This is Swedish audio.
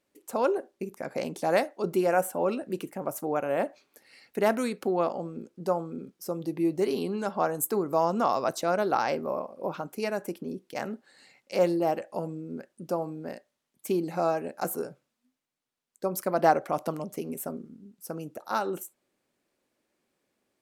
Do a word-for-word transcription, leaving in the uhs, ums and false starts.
håll, vilket kanske är enklare, och deras håll, vilket kan vara svårare. För det här beror ju på om de som du bjuder in har en stor vana av att köra live och, och hantera tekniken. Eller om de tillhör, alltså de ska vara där och prata om någonting som, som inte alls